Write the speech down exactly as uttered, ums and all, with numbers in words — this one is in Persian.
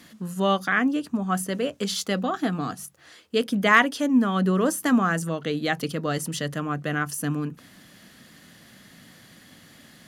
واقعاً یک محاسبه اشتباه ماست. یک درک نادرست ما از واقعیته که باعث میشه اعتماد به نفسمون